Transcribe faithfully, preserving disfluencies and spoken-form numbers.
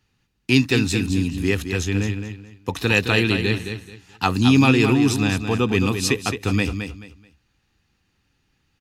Intenzivní dvě vteřiny, po které tajili dech a vnímali různé podoby noci a tmy.